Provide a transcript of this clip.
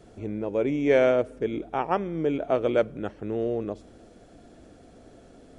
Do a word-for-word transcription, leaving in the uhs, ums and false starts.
النظرية في الأعم الأغلب نحن